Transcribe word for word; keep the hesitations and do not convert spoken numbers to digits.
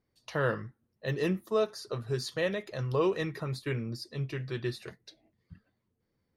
term, an influx of Hispanic and low-income students entered the district.